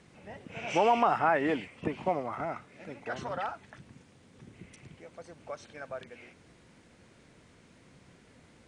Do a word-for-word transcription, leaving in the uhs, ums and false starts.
Vamos amarrar ele. Tem como amarrar? Tem como. Quer chorar? Quer fazer cosquinha na barriga dele.